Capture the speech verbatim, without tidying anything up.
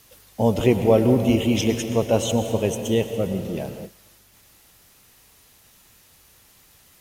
André Boileau dirige l'exploitation forestière familiale.